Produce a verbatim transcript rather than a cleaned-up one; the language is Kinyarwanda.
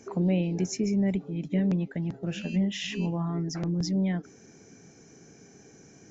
bikomeye ndetse izina rye ryamenyekanye kurusha benshi mu bahanzi bamaze imyaka